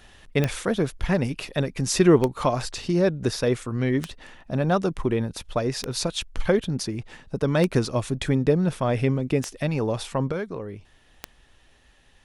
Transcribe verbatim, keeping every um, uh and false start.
In a fret of panic and at considerable cost, he had the safe removed and another put in its place of such potency that the makers offered to indemnify him against any loss from burglary.